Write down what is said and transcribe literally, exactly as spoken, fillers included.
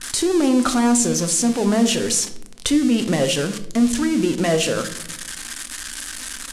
two main classes of simple measures, two-beat measure and three-beat measure.